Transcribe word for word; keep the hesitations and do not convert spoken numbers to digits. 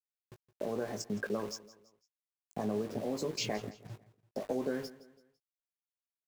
the order has been closed. And we can also check the orders